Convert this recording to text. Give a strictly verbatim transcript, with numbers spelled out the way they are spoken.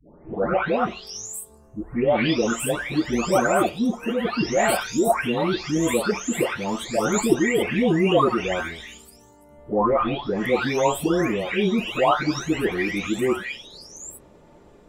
Confira ainda no site do canal e inscreva-se já e acione o sino das notificações para não perder nenhuma novidade. Quando a Rússia invadiu a Ucrânia em vinte e quatro de fevereiro de dois mil e